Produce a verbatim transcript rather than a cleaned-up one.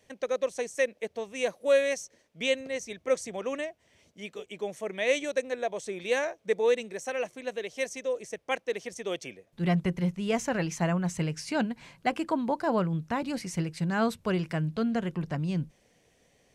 ciento catorce Aysén estos días jueves, viernes y el próximo lunes, y, y conforme a ello tengan la posibilidad de poder ingresar a las filas del Ejército y ser parte del Ejército de Chile. Durante tres días se realizará una selección, la que convoca a voluntarios y seleccionados por el Cantón de Reclutamiento.